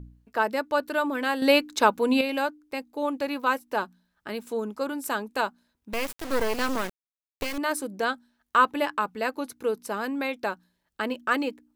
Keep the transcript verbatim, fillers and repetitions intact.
एकादें पत्र म्हणा लेख छापून येयलो तें कोण तरी वाचता आनी फोन करून सांगता बेस्ट बरयलां म्हण तेन्ना सुद्दां आपल्या आपल्याकूच प्रोत्साहन मेळटा आनी आनीक